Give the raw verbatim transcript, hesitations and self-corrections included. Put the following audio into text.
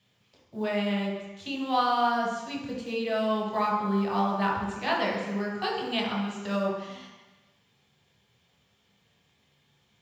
with quinoa, sweet potato, broccoli, all of that put together. So we're cooking it on the stove.